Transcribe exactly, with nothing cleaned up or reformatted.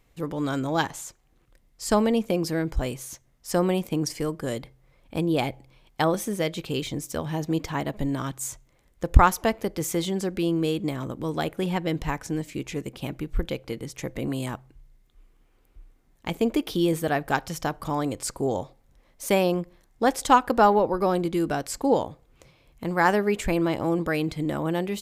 miserable nonetheless. So many things are in place. So many things feel good. And yet, Ellis's education still has me tied up in knots. The prospect that decisions are being made now that will likely have impacts in the future that can't be predicted is tripping me up. I think the key is that I've got to stop calling it school, saying, let's talk about what we're going to do about school, and rather retrain my own brain to know and understand